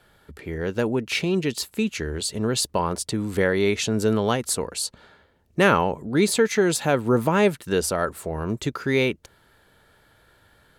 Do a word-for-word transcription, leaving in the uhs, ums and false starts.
appear that would change its features in response to variations in the light source. Now, researchers have revived this art form to create